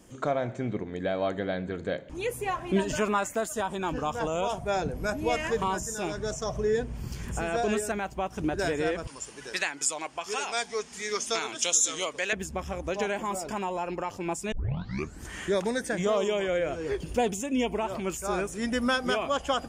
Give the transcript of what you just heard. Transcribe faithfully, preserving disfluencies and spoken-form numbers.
Karantin durumu ilə əlaqələndirdi. Niyə siyahı ilə? Jurnalistlər siyahı ilə buraxılır. Bəli, mətbuat xidməti ilə əlaqə saxlayın. Bunu sizə mətbuat xidməti verir. Bir dənə biz ona baxaq. Mən göstərirəm. Yox, belə biz baxaq da görək hansı kanalların buraxılmasını. Yox, bunu çəkin. Yox, yox, yox. Və bizə niyə buraxmırsınız? İndi mətbuat katibi